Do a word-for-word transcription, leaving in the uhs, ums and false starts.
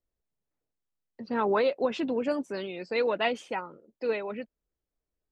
这样我也我是独生子女，所以我在想对，我是